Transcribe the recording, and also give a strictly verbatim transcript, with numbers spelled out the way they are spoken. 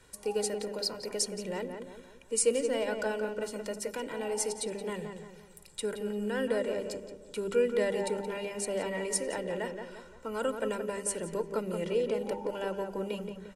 tiga satu nol tiga sembilan. Di sini saya akan mempresentasikan analisis jurnal. Jurnal dari judul dari jurnal yang saya analisis adalah pengaruh penambahan serbuk, kemiri, dan tepung labu kuning